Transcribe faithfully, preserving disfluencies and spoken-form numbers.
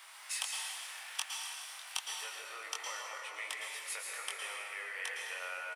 It doesn't really require much maintenance except coming down here and uh